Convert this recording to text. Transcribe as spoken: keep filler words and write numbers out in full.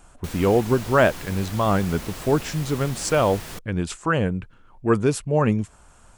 with the old regret in his mind that the fortunes of himself and his friend were this morning